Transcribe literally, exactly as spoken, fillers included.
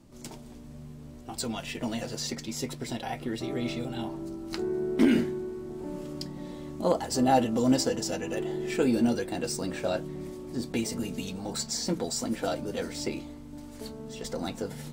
Not so much. It only has a sixty-six percent accuracy ratio now. Well, as an added bonus, I decided I'd show you another kind of slingshot. This is basically the most simple slingshot you would ever see. It's just a length of